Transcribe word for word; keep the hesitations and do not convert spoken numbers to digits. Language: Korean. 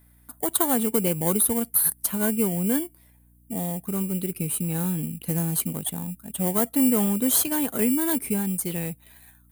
꽂혀가지고 내 머릿속으로 탁 자각이 오는 어 그런 분들이 계시면 대단하신 거죠. 그러니까 저 같은 경우도 시간이 얼마나 귀한지를